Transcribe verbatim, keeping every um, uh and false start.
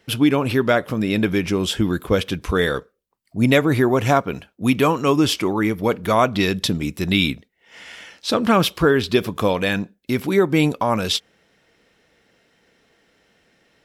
we don't hear back from the individuals who requested prayer. We never hear what happened. We don't know the story of what God did to meet the need. Sometimes prayer is difficult, and if we are being honest,